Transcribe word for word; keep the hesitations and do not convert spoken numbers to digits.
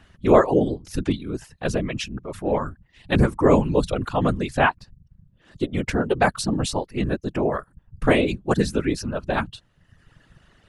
"You are old," said the youth, as I mentioned before, "and have grown most uncommonly fat. Yet you turned a back somersault in at the door. Pray, what is the reason of that?"